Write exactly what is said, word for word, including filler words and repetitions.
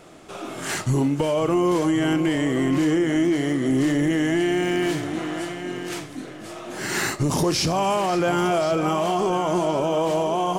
Μπορώ η ανήλη خوشحال الان